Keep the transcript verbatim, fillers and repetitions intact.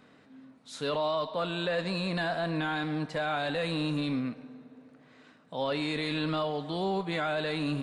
صراط الذين أنعمت عليهم غير المغضوب عليهم